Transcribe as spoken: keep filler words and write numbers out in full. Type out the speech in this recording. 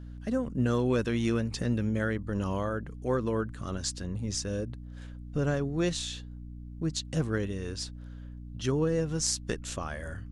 "I don't know whether you intend to marry Bernard or Lord Coniston," he said, "but I wish, whichever it is, joy of a Spitfire."